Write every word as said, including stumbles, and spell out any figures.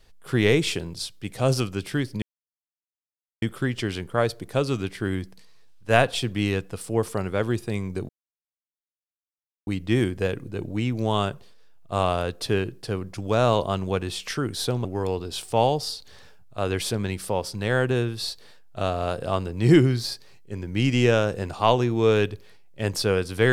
creations because of the truth, new, new creatures in Christ because of the truth, that should be at the forefront of everything that we do, that that we want uh, to to dwell on what is true. So much of the world is false. Uh, there's so many false narratives uh, on the news, in the media, in Hollywood, and so it's very